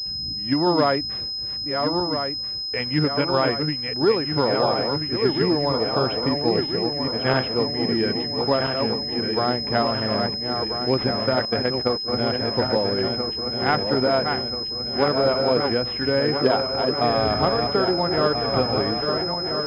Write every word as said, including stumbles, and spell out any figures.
You were right. Yeah, you were right. And you have been right, really, for a while, because you were one of the first people in the Nashville media to question if Brian Callahan was in fact the head coach of the National Football League. After that, whatever that was yesterday, yeah, uh, one hundred thirty-one yards and penalties.